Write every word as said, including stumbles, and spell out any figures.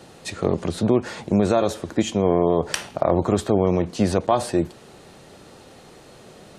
цих процедур. І ми зараз фактично використовуємо ті запаси,